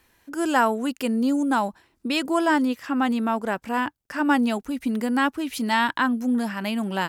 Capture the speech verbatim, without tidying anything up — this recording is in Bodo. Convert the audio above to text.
गोलाव विकेन्डनि उनाव बे गलानि खामानि मावग्राफ्रा खामानियाव फैफिनगोन ना फैफिना आं बुंनो हानाय नंला।